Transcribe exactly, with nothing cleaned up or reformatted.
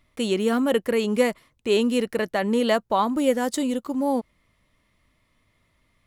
விளக்கு எரியாம இருக்குற இங்க தேங்கி இருக்குற தண்ணில பாம்பு ஏதாச்சும் இருக்குமோ?